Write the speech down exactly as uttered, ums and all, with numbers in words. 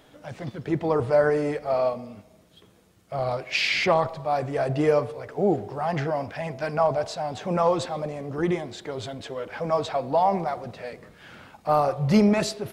I think that people are very um, uh, shocked by the idea of like, ooh, grind your own paint. That, no, that sounds, who knows how many ingredients goes into it? Who knows how long that would take? Uh, demystify